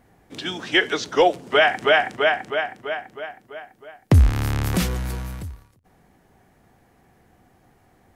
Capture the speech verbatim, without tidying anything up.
Do hit us go back, back, back, back, back, back, back, back.